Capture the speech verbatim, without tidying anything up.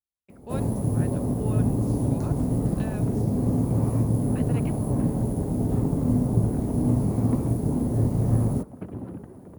Und so weiter und so fort. Ähm, also, da gibt's